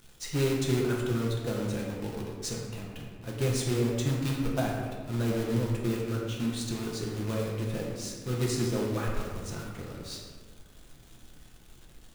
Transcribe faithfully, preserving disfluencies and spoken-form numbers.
Tier two afterwards guns overboard, said the captain. I guess we are too deep about, and they will not be of much use to us in the way of defence, for this is a whack on us after us.